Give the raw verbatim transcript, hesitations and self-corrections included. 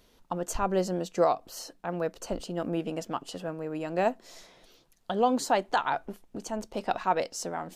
our metabolism has dropped and we're potentially not moving as much as when we were younger. Alongside that, we tend to pick up habits around